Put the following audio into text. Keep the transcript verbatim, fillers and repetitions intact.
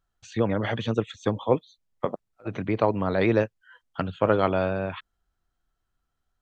الصيام يعني ما بحبش انزل في الصيام خالص. فقعدة البيت اقعد مع العيله، هنتفرج على